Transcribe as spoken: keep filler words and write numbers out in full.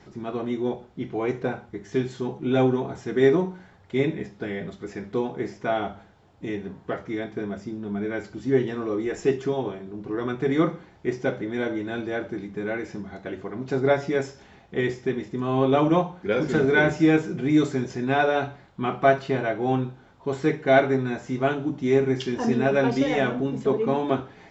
estimado amigo y poeta excelso Lauro Acevedo, quien este, nos presentó esta eh, prácticamente de una manera exclusiva, ya no lo habías hecho en un programa anterior, esta primera Bienal de Artes Literarias en Baja California. Muchas gracias, este, mi estimado Lauro. Gracias, Muchas gracias, Ríos Ensenada, Mapache Aragón, José Cárdenas, Iván Gutiérrez, ensenada al día punto com,